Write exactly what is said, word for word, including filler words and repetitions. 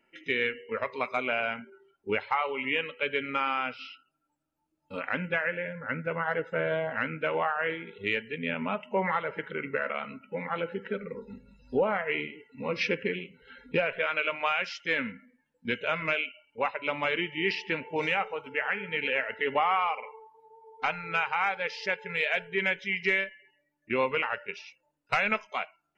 يكتب ويحط له قلم ويحاول ينقد الناس، عنده علم، عنده معرفة، عنده وعي. هي الدنيا ما تقوم على فكر البعران، تقوم على فكر واعي. مو الشكل يا أخي أنا لما أشتم نتأمل، واحد لما يريد يشتم يكون يأخذ بعين الاعتبار أن هذا الشتم يؤدي نتيجة، يو بالعكس هاي نقطة